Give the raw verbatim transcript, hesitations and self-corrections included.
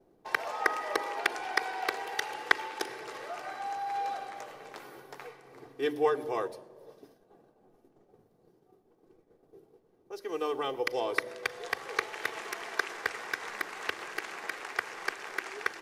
The important part. Let's give him another round of applause.